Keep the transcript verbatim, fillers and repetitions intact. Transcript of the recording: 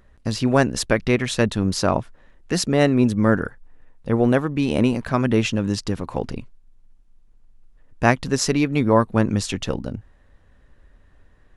As he went, the spectator said to himself, "This man means murder. There will never be any accommodation of this difficulty." Back to the city of New York went Mister Tilden.